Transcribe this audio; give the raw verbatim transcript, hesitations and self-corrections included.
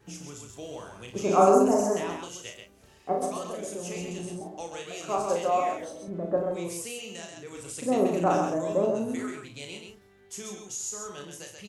was born when Jesus established it. It's gone through some changes already in these ten years. We've seen that there was a significant amount of growth at the very beginning. Two sermons that